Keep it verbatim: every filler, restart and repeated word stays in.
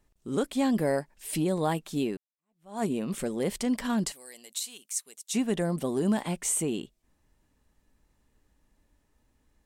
Look younger, feel like you. Volume for lift and contour in the cheeks with Juvederm Voluma X C.